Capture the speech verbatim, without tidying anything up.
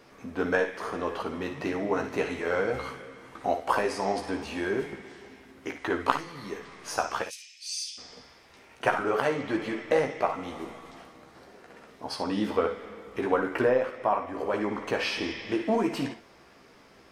de mettre notre météo intérieure en présence de Dieu et que brille sa présence. Car le règne de Dieu est parmi nous. Dans son livre, Éloi Leclerc parle du royaume caché. Mais où est-il ?